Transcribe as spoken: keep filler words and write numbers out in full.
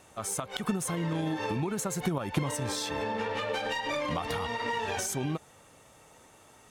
作曲の才能を埋もれさせてはいけませんし、またそんな